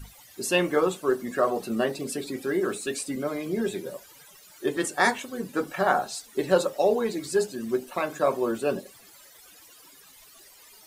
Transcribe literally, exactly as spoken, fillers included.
The same goes for if you travel to nineteen sixty-three or sixty million years ago. If it's actually the past, it has always existed with time travelers in it.